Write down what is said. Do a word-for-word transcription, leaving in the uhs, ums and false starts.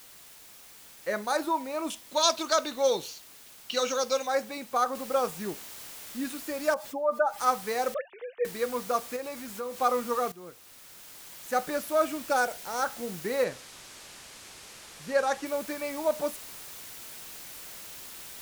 é mais ou menos quatro Gabigols, que é o jogador mais bem pago do Brasil. Isso seria toda a verba que recebemos da televisão para um jogador. Se a pessoa juntar A com B, verá que não tem nenhuma possibilidade.